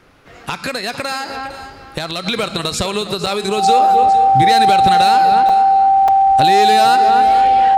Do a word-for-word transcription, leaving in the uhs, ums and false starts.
అక్కడ ఎక్కడ యారు లడ్లు పెడుతున్నాడా? సౌలు దావీదు రోజు బిర్యానీ పెడుతున్నాడా? హల్లెలూయా.